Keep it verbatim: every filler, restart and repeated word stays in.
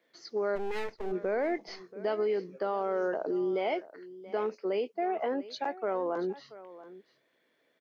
were Milton Berle, W. Dore Legge, Don Slater, and Chuck Rowland.